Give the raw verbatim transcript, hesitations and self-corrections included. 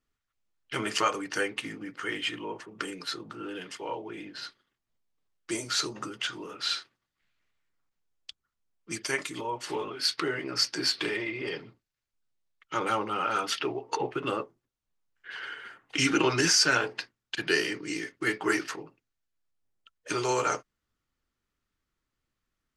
Heavenly Father, we thank you. We praise you, Lord, for being so good and for always being so good to us. We thank you, Lord, for sparing us this day and allowing our eyes to open up. Even on this side today, we, we're grateful. And Lord, I